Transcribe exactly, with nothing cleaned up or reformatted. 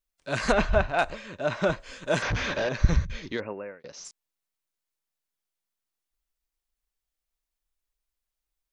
You're hilarious.